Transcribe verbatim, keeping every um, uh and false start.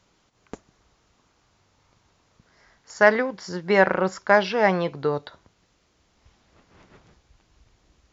салют сбер расскажи анекдот